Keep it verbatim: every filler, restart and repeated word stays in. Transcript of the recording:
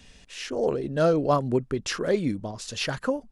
Surely no one would betray you, Master Shackle.